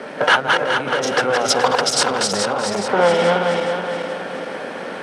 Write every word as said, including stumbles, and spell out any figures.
단 한 여기까지 들어와서 걷었었는데요.